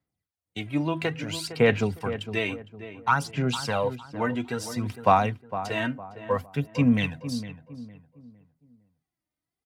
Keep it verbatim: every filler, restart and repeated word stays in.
If you look at your schedule for today, ask yourself where you can steal five, ten, or fifteen minutes.